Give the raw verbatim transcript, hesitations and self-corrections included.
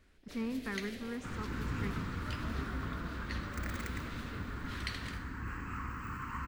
Attained by rigorous self-restraint.